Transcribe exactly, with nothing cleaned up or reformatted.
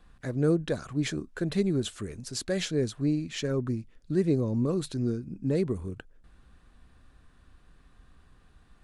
I have no doubt we shall continue as friends, especially as we shall be living almost in the neighborhood.